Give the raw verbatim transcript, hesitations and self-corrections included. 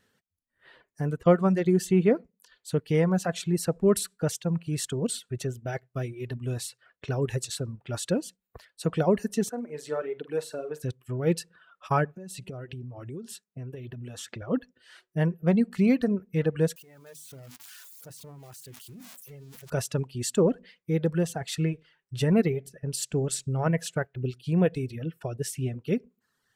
And the third one that you see here, so K M S actually supports custom key stores, which is backed by A W S Cloud H S M clusters. So Cloud H S M is your A W S service that provides hardware security modules in the A W S cloud. And when you create an A W S K M S uh, customer master key in a custom key store, A W S actually generates and stores non-extractable key material for the C M K